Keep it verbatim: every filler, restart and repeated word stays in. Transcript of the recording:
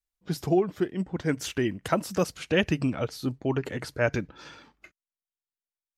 Pistolen für Impotenz stehen. Kannst du das bestätigen als Symbolik-Expertin?